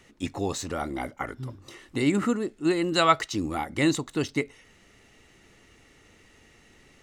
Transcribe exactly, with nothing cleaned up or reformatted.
移行する案があると。でインフルエンザワクチンは原則として